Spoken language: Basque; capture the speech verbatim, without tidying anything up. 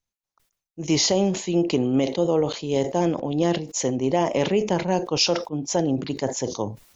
Design thinking metodologietan oinarritzen dira herritarrak sorkuntzan inplikatzeko.